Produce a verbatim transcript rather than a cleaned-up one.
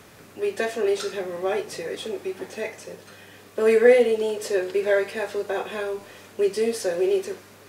we definitely should have a right to. It shouldn't be protected. But we really need to be very careful about how we do so. We need to